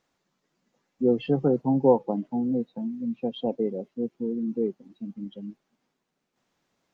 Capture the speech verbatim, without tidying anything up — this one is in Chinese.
有时会通过缓冲内存映射设备的输出应对总线竞争。